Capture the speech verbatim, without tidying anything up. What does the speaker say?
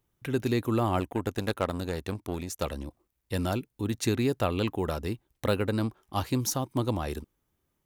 കെട്ടിടത്തിലേക്കുള്ള ആൾക്കൂട്ടത്തിന്റെ കടന്നുകയറ്റം പോലീസ് തടഞ്ഞു, എന്നാൽ ഒരു ചെറിയ തള്ളൽ കൂടാതെ പ്രകടനം അഹിംസാത്മകമായിരുന്നു.